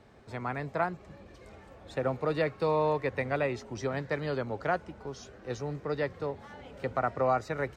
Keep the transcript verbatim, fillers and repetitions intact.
Semana entrante será un proyecto que tenga la discusión en términos democráticos. Es un proyecto que para aprobarse requiere